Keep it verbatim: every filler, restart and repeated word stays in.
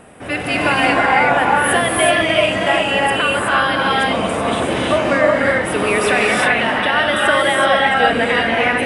fifty-five on Sunday, that means Comic-Con is over, so we are starting to sign up. John is sold out, he's doing the happy dance.